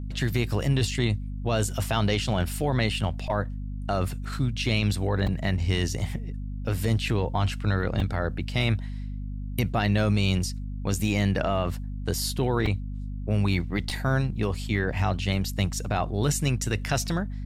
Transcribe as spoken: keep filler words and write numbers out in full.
electric vehicle industry was a foundational and formational part of who James Worden and his eventual entrepreneurial empire became. It by no means was the end of the story. When we return, you'll hear how James thinks about listening to the customer